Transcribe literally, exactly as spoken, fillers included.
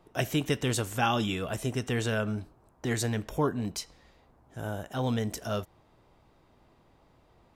I think that there's a value. I think that there's um there's an important uh, element of